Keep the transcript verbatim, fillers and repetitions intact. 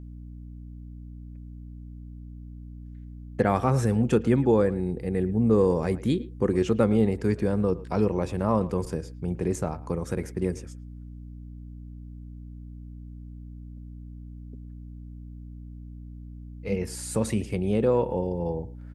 ¿Trabajás hace mucho tiempo en, en el mundo I T? Porque yo también estoy estudiando algo relacionado, entonces me interesa conocer experiencias. Eh, ¿sos ingeniero o,